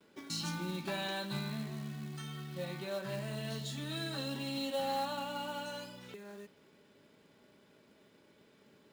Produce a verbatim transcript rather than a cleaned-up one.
시간은 해결해 주리라.